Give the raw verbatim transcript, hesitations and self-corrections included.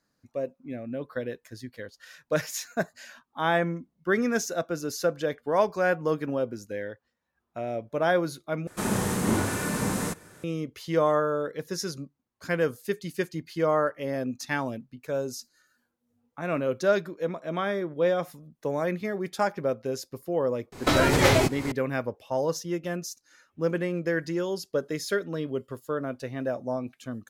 but you know, no credit because who cares? But I'm bringing this up as a subject. We're all glad Logan Webb is there. Uh, but I was, I'm P R, if this is kind of fifty-fifty P R and talent, because I don't know, Doug, am, am I way off the line here? We've talked about this before, like the Giants maybe don't have a policy against limiting their deals, but they certainly would prefer not to hand out long-term